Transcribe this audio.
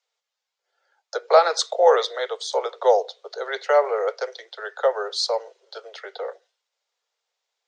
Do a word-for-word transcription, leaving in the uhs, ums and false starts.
The planet's core is made of solid gold, but every traveler attempting to recover some didn't return.